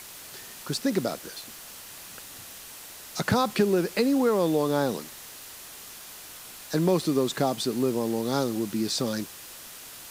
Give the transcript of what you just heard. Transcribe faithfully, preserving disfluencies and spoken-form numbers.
Because think about this. A cop can live anywhere on Long Island, and most of those cops that live on Long Island would be assigned